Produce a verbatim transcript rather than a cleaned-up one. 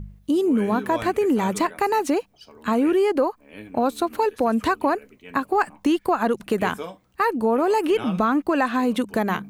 ᱤᱧ ᱱᱚᱣᱟ ᱠᱟᱛᱷᱟ ᱛᱤᱧ ᱞᱟᱡᱟᱜ ᱠᱟᱱᱟ ᱡᱮ ᱟᱹᱭᱩᱨᱤᱭᱟᱹ ᱫᱚ ᱚᱥᱚᱯᱷᱚᱞ ᱯᱚᱱᱛᱷᱟ ᱠᱷᱚᱱ ᱟᱠᱚᱣᱟᱜ ᱛᱤ ᱠᱚ ᱟᱹᱨᱩᱵ ᱠᱮᱫᱟ ᱟᱨ ᱜᱚᱲᱚ ᱞᱟᱹᱜᱤᱫ ᱵᱟᱝ ᱠᱚ ᱞᱟᱦᱟ ᱦᱤᱡᱩᱜ ᱠᱟᱱᱟ ᱾